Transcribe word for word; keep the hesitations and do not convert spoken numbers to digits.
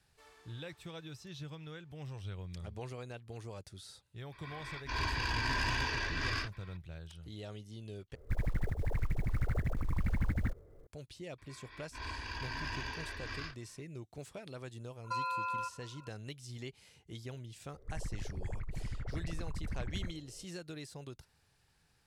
L'actu radio aussi, Jérôme Noël. Bonjour Jérôme. Ah, bonjour Rénal, bonjour à tous. Et on commence avec la Saint-Alone-Plage. Hier midi, une pompier appelé sur place n'ont pu constater le décès. Nos confrères de La Voix du Nord indiquent qu'il s'agit d'un exilé ayant mis fin à ses jours. Je vous le disais en titre, à huit mille six adolescents de